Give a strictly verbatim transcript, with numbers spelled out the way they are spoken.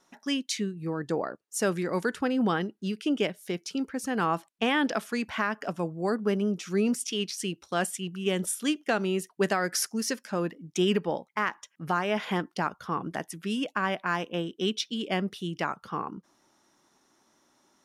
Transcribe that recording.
to your door. So if you're over twenty-one, you can get fifteen percent off and a free pack of award-winning Dreams T H C plus C B N sleep gummies with our exclusive code DATEABLE at via hemp dot com. That's V I I A H E M P dot com.